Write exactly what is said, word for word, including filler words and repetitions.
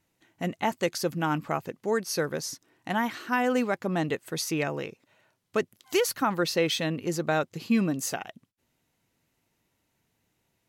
and Ethics of Nonprofit Board Service, and I highly recommend it for C L E. But this conversation is about the human side.